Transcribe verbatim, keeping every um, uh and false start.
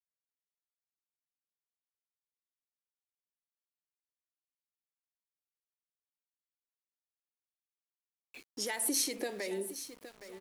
Já assisti também. Já assisti também.